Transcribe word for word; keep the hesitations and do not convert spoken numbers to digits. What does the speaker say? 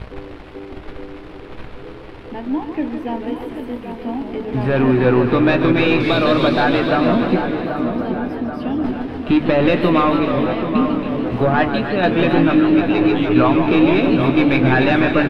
maintenant que vous investissez du temps et de जरूर जरूर तो मैं तुम्हें एक बार और बता देता हूँ कि पहले तुम आओगे गुवाहाटी से, अगले दिन हम लोग निकलेंगे शिलोंग के लिए, जो कि मेघालय में